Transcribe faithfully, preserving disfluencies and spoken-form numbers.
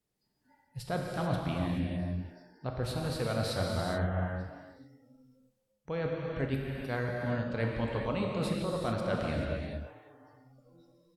Está, estamos bien. Las personas se van a salvar. Voy a predicar unos tres puntos bonitos y todos van a estar bien.